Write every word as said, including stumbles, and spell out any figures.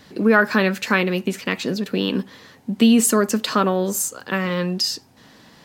We are kind of trying to make these connections between these sorts of tunnels and